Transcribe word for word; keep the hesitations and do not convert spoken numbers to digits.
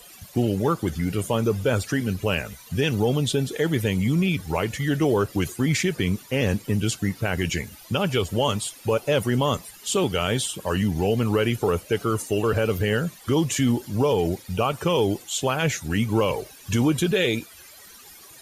who will work with you to find the best treatment plan. Then Roman sends everything you need right to your door with free shipping and indiscreet packaging. Not just once, but every month. So guys, are you Roman ready for a thicker, fuller head of hair? Go to ro dot co slash regrow. Do it today.